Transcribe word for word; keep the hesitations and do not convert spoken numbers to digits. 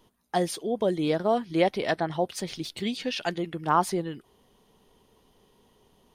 Als Oberlehrer lehrte er dann hauptsächlich Griechisch an den Gymnasien in